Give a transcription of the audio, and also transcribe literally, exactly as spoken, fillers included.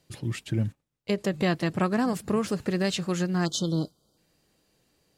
слушателям. Это пятая программа. В прошлых передачах уже начали